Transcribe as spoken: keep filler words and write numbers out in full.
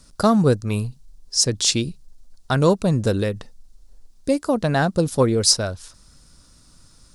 "Come with me," said she, and opened the lid. "Pick out an apple for yourself."